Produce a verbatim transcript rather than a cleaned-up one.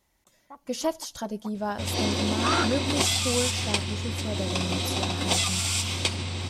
Geschäftsstrategie war es dann immer, möglichst hohe staatliche Förderungen zu erhalten.